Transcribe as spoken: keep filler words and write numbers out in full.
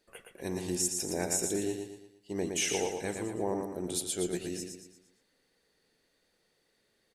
and his tenacity, he made sure everyone understood his